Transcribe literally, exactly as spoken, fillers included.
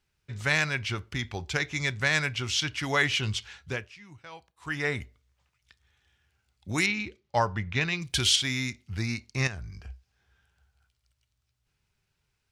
advantage of people, taking advantage of situations that you help create. We are beginning to see the end